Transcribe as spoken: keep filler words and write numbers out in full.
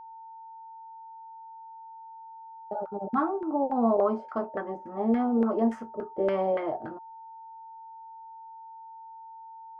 もうマンゴーは美味しかったですね。もう安くて、あの、